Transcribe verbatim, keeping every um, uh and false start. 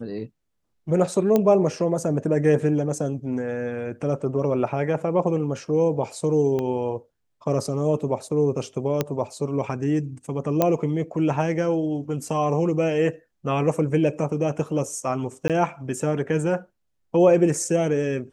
عامل ايه؟ بنحصر لهم بقى المشروع، مثلا بتبقى جايه فيلا مثلا آه، تلات ادوار ولا حاجه، فباخد المشروع بحصره خرسانات وبحصره تشطيبات وبحصر له حديد، فبطلع له كميه كل حاجه وبنسعره له بقى ايه، نعرفه الفيلا بتاعته ده هتخلص على المفتاح بسعر كذا. هو قبل السعر